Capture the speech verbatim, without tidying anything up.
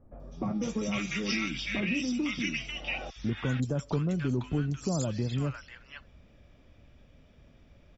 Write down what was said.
Bandeko ya Algérie, Bazili Nduki, le candidat commun de l'opposition à la dernière